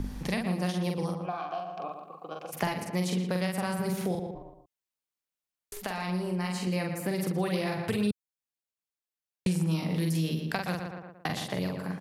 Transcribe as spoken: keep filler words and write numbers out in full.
треком даже не было надо куда-то ставить. Начали появляться разные формы. Они начали становиться более примитивными в жизни людей. Как разная тарелка.